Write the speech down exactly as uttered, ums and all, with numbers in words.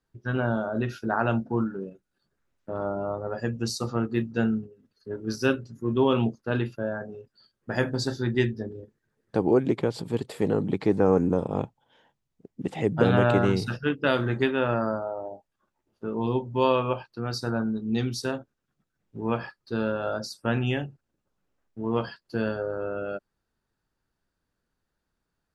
إن أنا ألف العالم كله يعني. فأنا بحب السفر جدا، بالذات في دول مختلفة يعني. بحب أسافر جدا يعني. طب قول لي كده، سافرت فين قبل كده ولا بتحب اماكن أنا ايه؟ سافرت قبل كده في أوروبا، رحت مثلا النمسا، ورحت آه، أسبانيا، ورحت آه،